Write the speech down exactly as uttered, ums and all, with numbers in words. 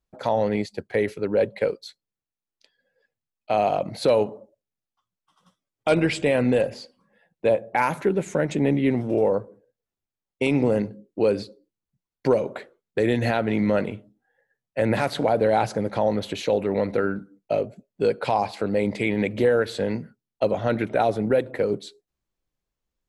colonies to pay for the redcoats. Um, so understand this, that after the French and Indian War, England was broke. They didn't have any money. And that's why they're asking the colonists to shoulder one third of the cost for maintaining a garrison of one hundred thousand redcoats